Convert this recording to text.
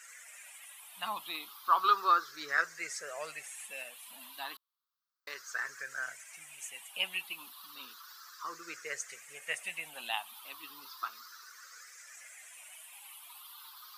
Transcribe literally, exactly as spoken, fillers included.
Now the problem was we have this uh, all this uh, direct sets, antennas, T V sets, everything made. How do we test it? We tested in the lab. Everything is fine.